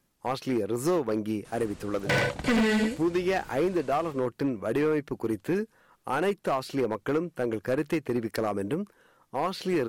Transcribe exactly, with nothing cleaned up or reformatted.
ஆஸ்திரேலிய reserve வங்கி அறிவித்துள்ளது. புதிய ஐந்து டாலர் நோட்டின் வடிவமைப்பு குறித்து அனைத்து ஆஸ்திரேலிய மக்களும் தங்கள் கருத்தை தெரிவிக்கலாம் என்றும் ஆஸ்திரேலிய